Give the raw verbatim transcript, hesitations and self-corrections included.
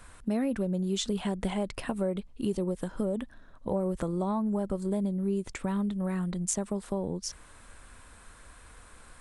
Married women usually had the head covered either with a hood or with a long web of linen wreathed round and round in several folds.